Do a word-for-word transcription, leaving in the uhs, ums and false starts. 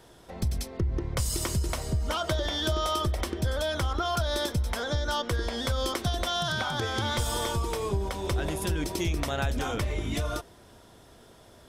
Allez, c'est le King Manager.